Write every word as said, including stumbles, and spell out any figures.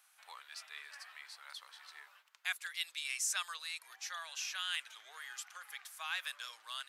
important this day is to me, so that's why she's here. After N B A Summer League, where Charles shined in the Warriors' perfect five and oh run,